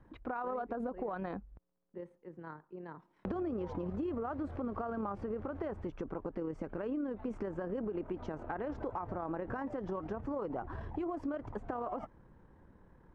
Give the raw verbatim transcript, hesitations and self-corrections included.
правила та закони. До нинішніх дій владу спонукали масові протести, що прокотилися країною після загибелі під час арешту афроамериканця Джорджа Флойда. Його смерть стала останньою